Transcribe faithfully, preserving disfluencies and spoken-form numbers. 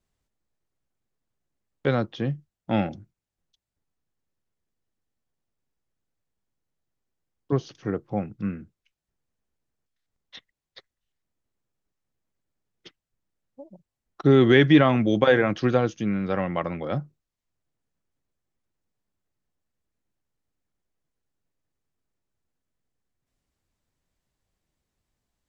빼놨지? 어, 크로스 플랫폼. 음. 그 웹이랑 모바일이랑 둘 다 할 수 있는 사람을 말하는 거야?